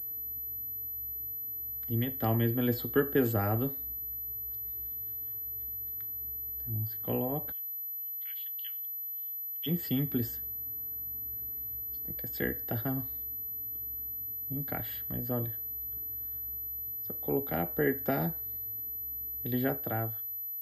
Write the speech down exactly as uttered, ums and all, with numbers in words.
De metal mesmo, ele é super pesado. Então você coloca. Caixa aqui, ó. Bem simples. Você tem que acertar. Encaixa, mas olha. Só colocar, apertar, ele já trava.